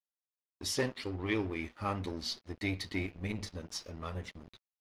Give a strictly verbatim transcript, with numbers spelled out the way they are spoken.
The Central Railway handles the day-to-day maintenance and management.